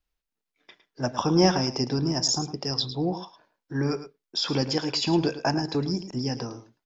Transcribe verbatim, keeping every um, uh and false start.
La première a été donnée à Saint-Pétersbourg le sous la direction de Anatoli Liadov.